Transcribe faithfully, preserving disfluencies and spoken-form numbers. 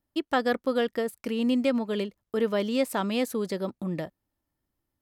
ഈ പകർപ്പുകൾക്ക് സ്ക്രീനിന്റെ മുകളിൽ ഒരു വലിയ സമയ സൂചകം ഉണ്ട്.